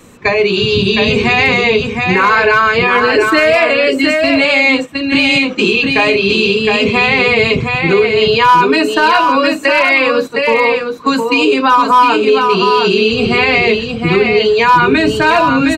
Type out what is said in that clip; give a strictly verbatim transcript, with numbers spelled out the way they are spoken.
करी है नारायण से जिसने प्रीति करी है, दुनिया में सबसे उसको खुशी वहाँ मिली है, दुनिया में सब